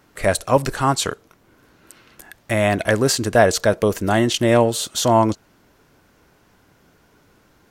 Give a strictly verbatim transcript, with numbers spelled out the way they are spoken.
cast of the concert. And I listened to that. It's got both Nine Inch Nails songs